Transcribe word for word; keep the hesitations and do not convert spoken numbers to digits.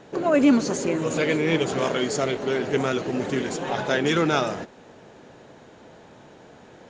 ¿Cómo venimos haciendo? O sea que en enero se va a revisar el, el tema de los combustibles. Hasta enero nada.